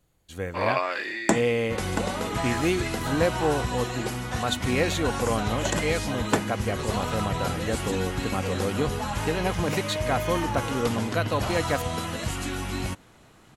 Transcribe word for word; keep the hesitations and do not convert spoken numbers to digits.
βέβαια. Ε, επειδή βλέπω ότι μας πιέζει ο χρόνος και έχουμε και κάποια ακόμα θέματα για το κτηματολόγιο και δεν έχουμε δείξει καθόλου τα κληρονομικά τα οποία και αυτά